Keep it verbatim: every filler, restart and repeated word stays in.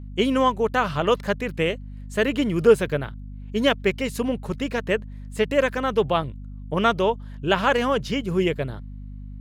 ᱤᱧ ᱱᱚᱶᱟ ᱜᱚᱴᱟ ᱦᱟᱞᱚᱛ ᱠᱷᱟᱹᱛᱤᱨᱛᱮ ᱥᱟᱹᱨᱤᱜᱮᱧ ᱩᱫᱟᱹᱥ ᱟᱠᱟᱱᱟ ᱾ ᱤᱧᱟᱹᱜ ᱯᱮᱠᱮᱡ ᱥᱩᱢᱩᱝ ᱠᱷᱩᱛᱤ ᱠᱟᱛᱮᱫ ᱥᱮᱴᱮᱨ ᱟᱠᱟᱱᱟ ᱫᱚ ᱵᱟᱝ, ᱚᱱᱟ ᱫᱚ ᱞᱟᱦᱟ ᱨᱮᱦᱚᱸ ᱡᱷᱤᱡ ᱦᱩᱭ ᱟᱠᱟᱱᱟ !